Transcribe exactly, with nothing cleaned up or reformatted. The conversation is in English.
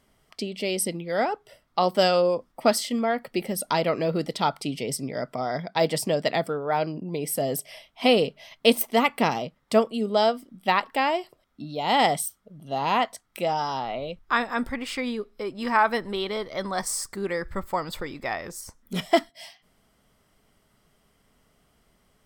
D Js in Europe. Although, question mark, because I don't know who the top D Js in Europe are. I just know that everyone around me says, hey, it's that guy. Don't you love that guy? Yes, that guy. I- I'm pretty sure you you haven't made it unless Scooter performs for you guys.